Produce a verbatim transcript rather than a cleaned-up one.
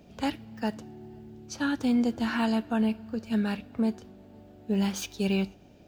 tärkad, saad enda tähelepanekud ja märkmed üles kirjutada.